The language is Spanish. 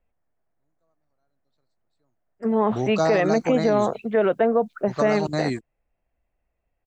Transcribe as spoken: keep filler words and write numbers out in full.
nunca va a mejorar entonces la situación. No, sí, Busca hablar créeme con que yo, ellos, yo lo tengo busca hablar con presente. ellos.